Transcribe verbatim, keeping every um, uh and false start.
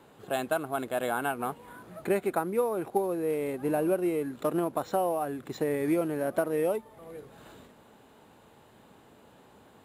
Reventar nos van a querer ganar, ¿no? ¿Crees que cambió el juego de, del Alberdi del torneo pasado al que se vio en la tarde de hoy?